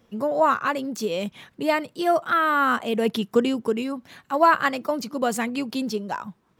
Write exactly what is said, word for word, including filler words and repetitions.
因讲哇，阿玲姐，你安腰啊会落去骨溜骨溜，啊我安尼讲一句无三句紧真咬，